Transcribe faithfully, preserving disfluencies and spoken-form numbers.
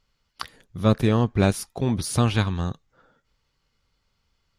vingt et un place Combe Saint-Germain